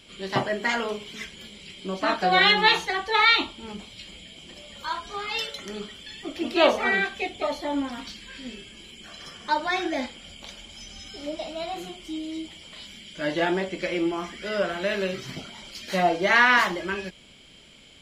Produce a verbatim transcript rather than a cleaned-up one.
Yo sampe entek lho. Nopal gawe. Satu ae wis, satu ae. Hmm. Apa iki? Iki sakit kok sama. Apa iki? Nek-nek siji. Gaya ame dikeki moh. Eh, lele. Gaya nek mang